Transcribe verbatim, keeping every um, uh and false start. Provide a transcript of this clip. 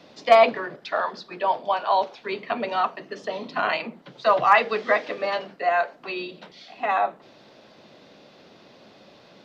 staggered terms. We don't want all three coming off at the same time. So I would recommend that we have